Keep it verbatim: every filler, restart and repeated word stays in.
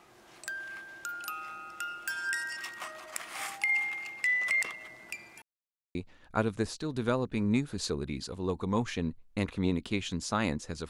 Out of the still developing new facilities of locomotion and communication science has